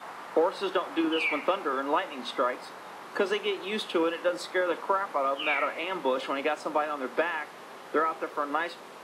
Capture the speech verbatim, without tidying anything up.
Horses don't do this when thunder and lightning strikes because they get used to it. It doesn't scare the crap out of them out of ambush when they got somebody on their back. They're out there for a nice